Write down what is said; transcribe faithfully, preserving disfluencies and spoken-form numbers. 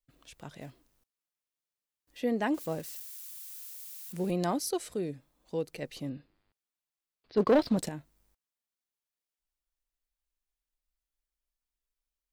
sprach er. »Schönen Dank, Wolf. Wo hinaus so früh, Rotkäppchen?« »Zur Großmutter.«